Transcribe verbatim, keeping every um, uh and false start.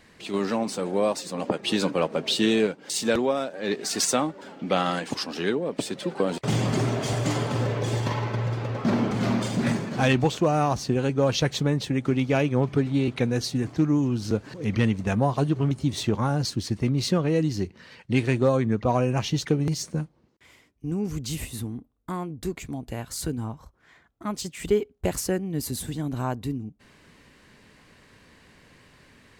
Puis aux gens de savoir s'ils ont leurs papiers, ils n'ont pas leurs papiers. Si la loi, elle, c'est ça, ben il faut changer les lois, puis c'est tout, quoi. Allez, bonsoir, c'est les Régors chaque semaine sur les Côtes Garrigues à Montpellier, Canal Sud à Toulouse. Et bien évidemment, Radio Primitive sur Reims, où cette émission est réalisée. Les Régors, une parole anarchiste communiste. Nous vous diffusons un documentaire sonore intitulé « Personne ne se souviendra de nous ».